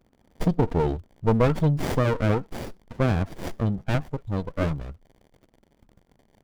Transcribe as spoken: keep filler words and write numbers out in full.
Typically, the merchants throw oats, scraps, and astroplate armor.